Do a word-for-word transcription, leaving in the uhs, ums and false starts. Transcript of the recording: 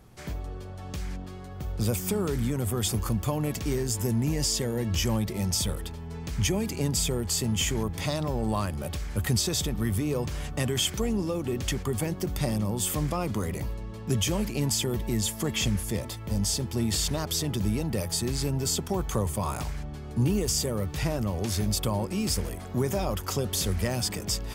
The third universal component is the Niacera joint insert. Joint inserts ensure panel alignment, a consistent reveal, and are spring-loaded to prevent the panels from vibrating. The joint insert is friction fit and simply snaps into the indexes in the support profile. Niacera panels install easily without clips or gaskets,